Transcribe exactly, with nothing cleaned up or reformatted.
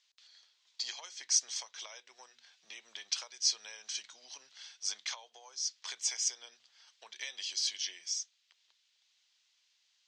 Die häufigsten Verkleidungen neben den traditionellen Figuren sind Cowboys, Prinzessinnen und ähnliche Sujets.